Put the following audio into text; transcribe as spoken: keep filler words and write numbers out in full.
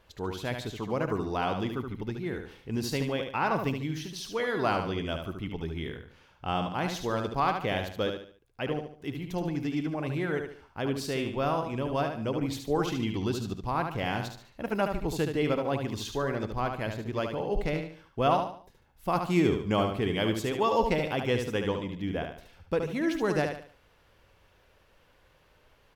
or sexist or whatever loudly for people to hear. In the same way, I don't think you should swear loudly enough for people to hear. Um, I swear on the podcast, but I don't. If you told me that you didn't want to hear it, I would say, well, you know what? Nobody's forcing you to listen to the podcast. And if enough people said, Dave, I don't like you swearing on the podcast, I'd be like, oh, okay, well, fuck you. No, I'm kidding. I would say, well, okay, I guess that I don't need to do that. But here's where that